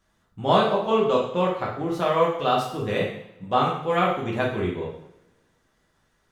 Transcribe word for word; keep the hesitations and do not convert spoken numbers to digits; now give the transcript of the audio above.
মই অকল ডক্টৰ ঠাকুৰ ছাৰৰ ক্লাছটোহে বাংক কৰাৰ সুবিধা কৰিব